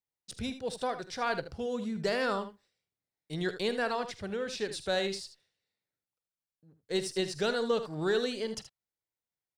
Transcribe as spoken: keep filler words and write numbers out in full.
people start to try to pull you down and you're in that entrepreneurship space, it's it's going to look really intense.